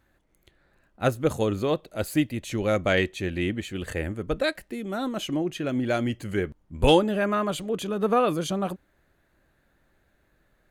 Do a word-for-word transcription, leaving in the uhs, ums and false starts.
אז בכל זאת, עשיתי את שיעורי הבית שלי בשבילכם, ובדקתי מה המשמעות של המילה מתווה. בואו נראה מה המשמעות של הדבר הזה שאנחנו...